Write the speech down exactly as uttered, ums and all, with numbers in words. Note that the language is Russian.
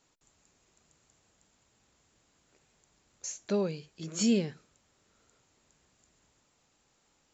стой иди